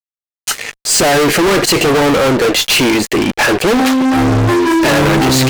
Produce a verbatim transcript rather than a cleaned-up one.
So for my particular one, I'm going to choose the pantaloon, and I'm just